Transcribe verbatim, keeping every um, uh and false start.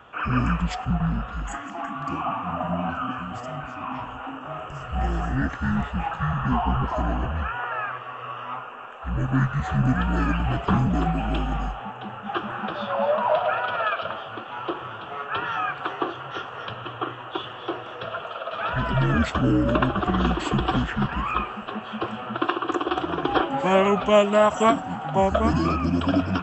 Baru pada kok, Papa.